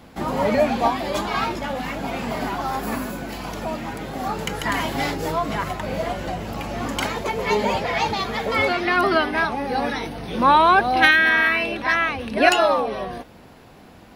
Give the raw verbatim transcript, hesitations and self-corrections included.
Hương đâu, Hương đâu? Một, hai, ba, vô.